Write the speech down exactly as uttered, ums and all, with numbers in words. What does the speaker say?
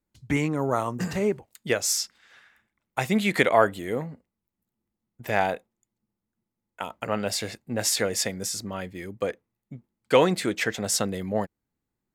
being around the table. Yes. I think you could argue that, uh, I'm not necessar- necessarily saying this is my view, but going to a church on a Sunday morning